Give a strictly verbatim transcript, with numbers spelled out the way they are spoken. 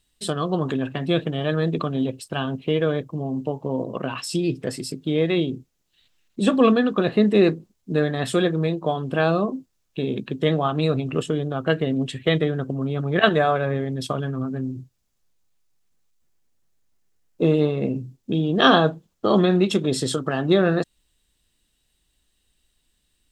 eso, ¿no? Como que el argentino generalmente con el extranjero es como un poco racista, si se quiere, y, y yo por lo menos con la gente de, de Venezuela que me he encontrado, que, que tengo amigos incluso viendo acá, que hay mucha gente, hay una comunidad muy grande ahora de venezolanos acá en- eh, y nada, todos me han dicho que se sorprendieron